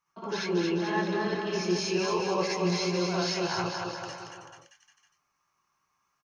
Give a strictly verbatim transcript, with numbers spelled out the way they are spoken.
possibilitat d'una adquisició o extinció parcial.